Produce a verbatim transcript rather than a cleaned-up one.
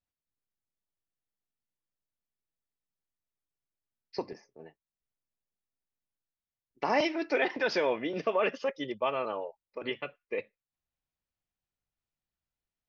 そうですよね。だいぶトレンドしてもみんな我先にバナナを取り合って、